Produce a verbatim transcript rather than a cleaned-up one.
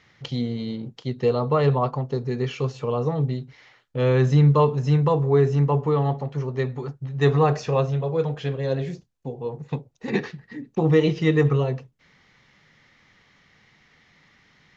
qui, qui était là-bas. Elle m'a raconté des, des choses sur la Zambie. Euh, Zimbab- Zimbabwe, Zimbabwe, on entend toujours des, bo- des blagues sur la Zimbabwe, donc j'aimerais aller juste pour, euh, pour vérifier les blagues.